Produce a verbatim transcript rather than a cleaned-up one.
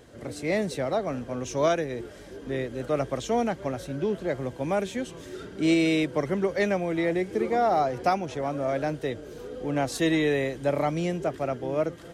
Residencia, ¿verdad? Con, con los hogares de, de, de todas las personas, con las industrias, con los comercios. Y, por ejemplo, en la movilidad eléctrica estamos llevando adelante una serie de, de herramientas para poder